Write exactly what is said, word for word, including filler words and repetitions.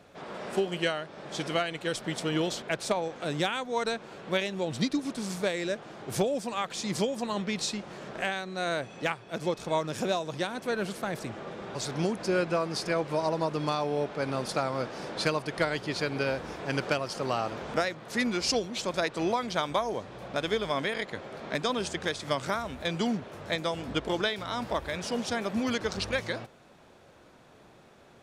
Volgend jaar zitten wij in de kerstspeech van Jos. Het zal een jaar worden waarin we ons niet hoeven te vervelen. Vol van actie, vol van ambitie. En uh, ja, het wordt gewoon een geweldig jaar twintig vijftien. Als het moet, uh, dan stropen we allemaal de mouwen op en dan staan we zelf de karretjes en de, en de pallets te laden. Wij vinden soms dat wij te langzaam bouwen. Nou, daar willen we aan werken. En dan is het een kwestie van gaan en doen en dan de problemen aanpakken. En soms zijn dat moeilijke gesprekken.